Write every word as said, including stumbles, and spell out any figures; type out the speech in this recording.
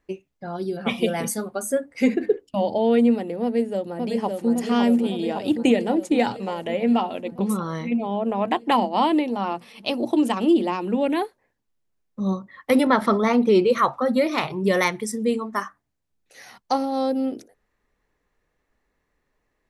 Trời ơi, vừa học vừa làm sao mà có sức. Trời ơi, nhưng mà nếu mà bây giờ mà đi học full time thì ờ, ít tiền lắm chị ạ. Mà đấy em bảo đấy, Đúng cuộc sống rồi. nó nó đắt đỏ á, nên là em cũng không dám nghỉ làm luôn á. Ờ. Ê, nhưng mà Phần Lan thì đi học có giới hạn giờ làm cho sinh viên không ta? Ờ,